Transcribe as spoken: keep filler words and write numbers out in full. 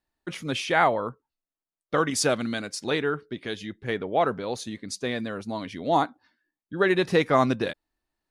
from the shower thirty-seven minutes later because you pay the water bill so you can stay in there as long as you want. You're ready to take on the day.